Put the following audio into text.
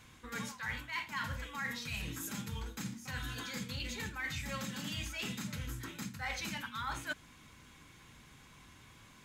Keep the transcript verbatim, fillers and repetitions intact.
We're starting back out with the marching. So if you just need to, march real easy, but you can also